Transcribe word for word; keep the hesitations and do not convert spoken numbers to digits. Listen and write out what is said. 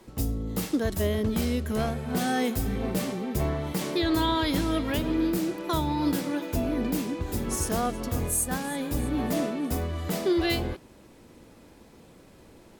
But when you cry, you know you'll bring on the rain, soft and sighing.